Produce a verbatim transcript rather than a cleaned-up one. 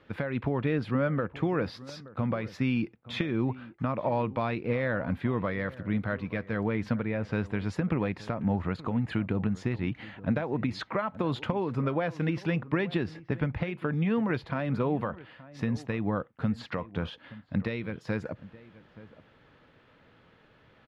The ferryport is, remember, tourists come by sea too, not all by air, and fewer by air if the Green Party get their way. Somebody else says there's a simple way to stop motorists going through Dublin City, and that would be scrap those tolls on the West and East Link bridges. They've been paid for numerous times over since they were constructed. And David says...